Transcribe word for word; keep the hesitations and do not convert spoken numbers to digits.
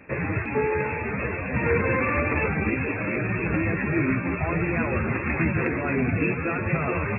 On the hour, presented by Indeed dot com.